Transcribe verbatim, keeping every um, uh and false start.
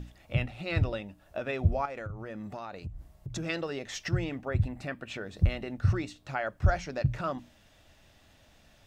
and handling of a wider rim body. To handle the extreme braking temperatures and increased tire pressure that come